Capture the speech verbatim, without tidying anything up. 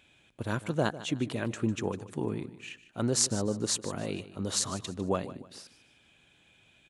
But after that she began to enjoy the voyage, and the smell of the spray, and the sight of the waves.